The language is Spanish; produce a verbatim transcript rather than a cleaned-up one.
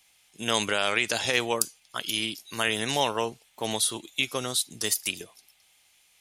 Nombra a Rita Hayworth y Marilyn Monroe como sus íconos de estilo.